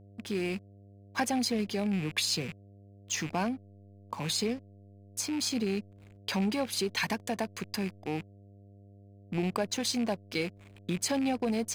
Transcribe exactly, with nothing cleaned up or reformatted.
여기에 화장실 겸 욕실, 주방, 거실, 침실이 경계 없이 다닥다닥 붙어있고 문과 출신답게 이천여 권의